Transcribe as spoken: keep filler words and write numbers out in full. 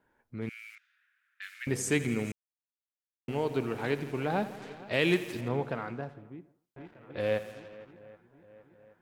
من من السجن ومناضل والحاجات دي كلها، قالت ان هو كان عندها في البيت آه